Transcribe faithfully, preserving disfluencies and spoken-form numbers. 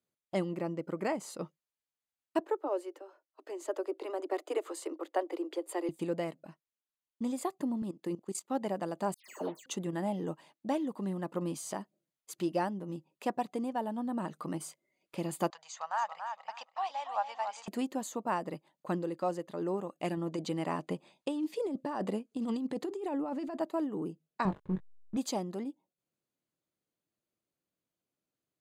È un grande progresso. A proposito, ho pensato che prima di partire fosse importante rimpiazzare il filo d'erba. Nell'esatto momento in cui sfodera dalla tasca l'occhio di un anello bello come una promessa, spiegandomi che apparteneva alla nonna Malcolmes, che era stato di sua madre, ma che poi lei lo aveva restituito a suo padre quando le cose tra loro erano degenerate, e infine il padre, in un impeto d'ira, lo aveva dato a lui, Arthur, dicendogli